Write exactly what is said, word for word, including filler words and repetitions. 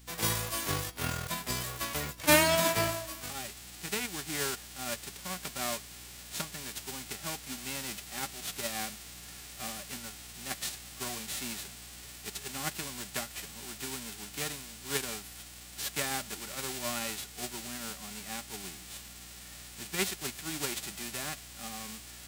Hi, today we're here uh, to talk about something that's going to help you manage apple scab uh, in the next growing season. It's inoculum reduction. What we're doing is we're getting rid of scab that would otherwise overwinter on the apple leaves. There's basically three ways to do that. Um,